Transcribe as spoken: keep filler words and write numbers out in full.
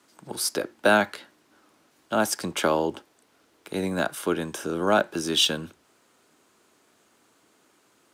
We'll step back, nice controlled, getting that foot into the right position.